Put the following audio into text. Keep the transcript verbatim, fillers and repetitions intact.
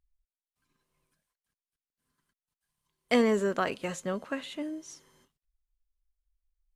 And is it like yes, no questions?